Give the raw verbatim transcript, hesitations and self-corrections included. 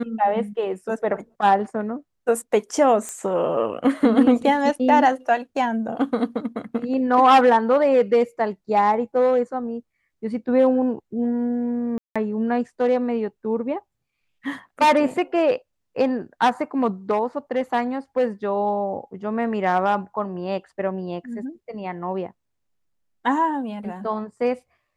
sabes que es súper Sospe- falso, ¿no? Sospechoso. Sí, sí, Ya me sí. estarás stalkeando. Y no, hablando de, de stalkear y todo eso, a mí, yo sí tuve un, un, hay una historia medio turbia. Porque Parece que en, hace como dos o tres años, pues yo, yo me miraba con mi ex, pero mi ex este, tenía novia. Ah, mierda. Entonces,